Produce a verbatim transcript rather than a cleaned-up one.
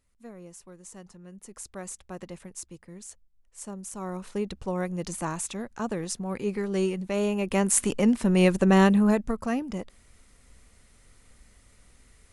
Various were the sentiments expressed by the different speakers, some sorrowfully deploring the disaster, others more eagerly inveighing against the infamy of the man who had proclaimed it.